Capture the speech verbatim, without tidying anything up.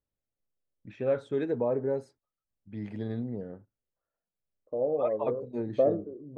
Bir şeyler söyle de bari biraz bilgilenelim ya. Tamam Var mı abi. aklında öyle Ben şeyler?